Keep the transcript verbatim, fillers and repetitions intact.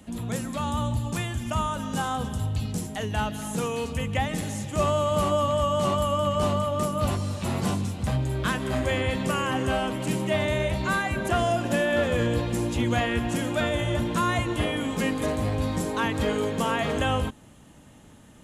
We're wrong with our love, a love so big and strong. And when my love today I told her, she went away, I knew it, I knew my love.